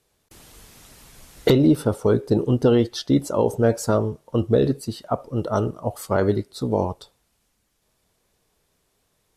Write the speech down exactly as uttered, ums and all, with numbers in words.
Elli verfolgt den Unterricht stets aufmerksam und meldet sich ab und an auch freiwillig zu Wort.